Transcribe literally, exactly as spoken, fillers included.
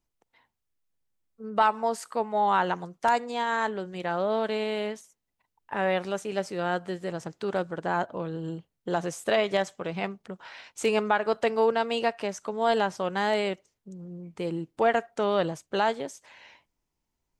Vamos como a la montaña, a los miradores, a ver así la ciudad desde las alturas, ¿verdad? O el- las estrellas, por ejemplo. Sin embargo, tengo una amiga que es como de la zona de, mm, del puerto, de las playas,